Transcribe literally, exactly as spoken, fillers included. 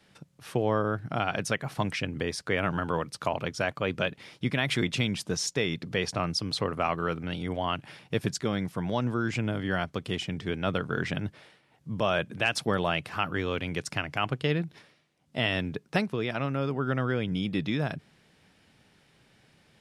for, uh, it's like a function, basically. I don't remember what it's called exactly, but you can actually change the state based on some sort of algorithm that you want if it's going from one version of your application to another version. But that's where like hot reloading gets kind of complicated. And thankfully, I don't know that we're going to really need to do that.